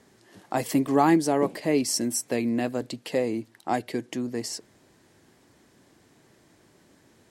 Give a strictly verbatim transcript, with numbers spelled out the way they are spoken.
I think rhymes are okay since they never decay. I could do this.